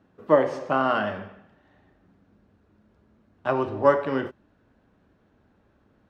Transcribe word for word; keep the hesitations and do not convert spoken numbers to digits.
First time I was working with